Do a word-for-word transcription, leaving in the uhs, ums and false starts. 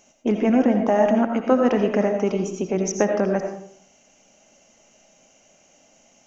Il pianoro interno è povero di caratteristiche rispetto alla